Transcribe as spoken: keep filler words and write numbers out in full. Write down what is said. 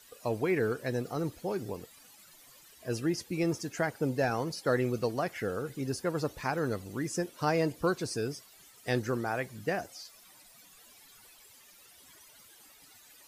a waiter, and an unemployed woman. As Reese begins to track them down, starting with the lecturer, he discovers a pattern of recent high-end purchases and dramatic deaths.